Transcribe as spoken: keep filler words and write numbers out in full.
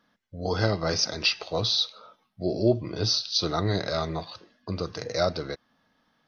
Woher weiß ein Spross, wo oben ist, solange er noch unter der Erde wächst?